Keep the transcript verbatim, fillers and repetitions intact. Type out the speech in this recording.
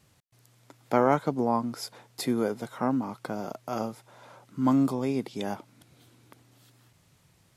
Baraka belongs to the Comarca of Mongalia.